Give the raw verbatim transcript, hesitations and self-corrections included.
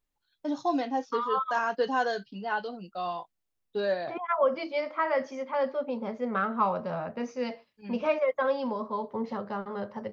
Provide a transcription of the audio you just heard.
但是后面他其实大家对他的评价都很高。对对啊，我就觉得他的其实他的作品还是蛮好的，但是你看一下张艺谋和冯小刚的他的